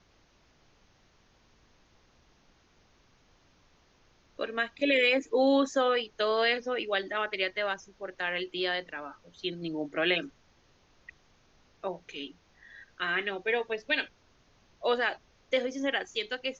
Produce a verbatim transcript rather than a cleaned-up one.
Por más que le des uso y todo eso, igual la batería te va a soportar el día de trabajo sin ningún problema. Ok. Ah, no, pero pues bueno, o sea, te soy sincera, siento que